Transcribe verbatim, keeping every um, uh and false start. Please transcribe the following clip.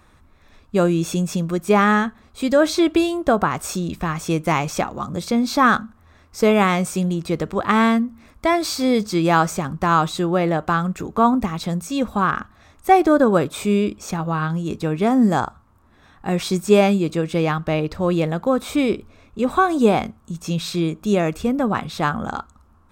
由于心情不佳，许多士兵都把气发泄在小王的身上。虽然心里觉得不安，但是只要想到是为了帮主公达成计划，再多的委屈，小王也就认了。而时间也就这样被拖延了过去，一晃眼已经是第二天的晚上了。